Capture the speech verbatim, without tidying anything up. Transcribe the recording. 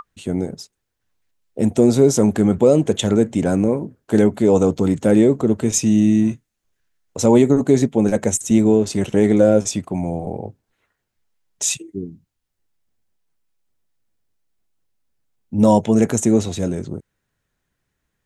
religiones. Entonces, aunque me puedan tachar de tirano, creo que, o de autoritario, creo que sí, o sea, güey, yo creo que sí pondría castigos y reglas y como, sí, no, pondría castigos sociales, güey.